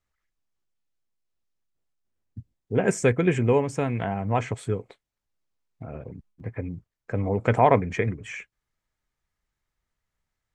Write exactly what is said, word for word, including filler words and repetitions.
لا السيكولوجي اللي هو مثلا آه، انواع الشخصيات. آه، ده كان كان مو- كانت عربي مش انجلش.